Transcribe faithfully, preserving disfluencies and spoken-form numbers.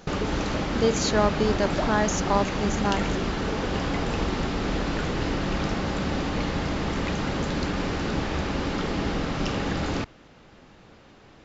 This shall be the price of his life.